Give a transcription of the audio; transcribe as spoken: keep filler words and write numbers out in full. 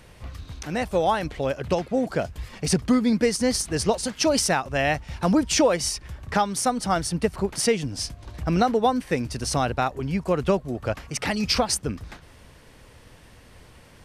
And therefore I employ a dog walker. It's a booming business, there's lots of choice out there, and with choice comes sometimes some difficult decisions. And the number one thing to decide about when you've got a dog walker is, can you trust them?